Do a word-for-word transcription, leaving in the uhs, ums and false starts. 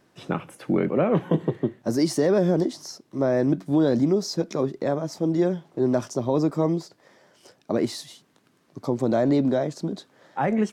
ich nachts tue, oder? Also ich selber höre nichts. Mein Mitbewohner Linus hört, glaube ich, eher was von dir, wenn du nachts nach Hause kommst. Aber ich, ich bekomme von deinem Leben gar nichts mit. Eigentlich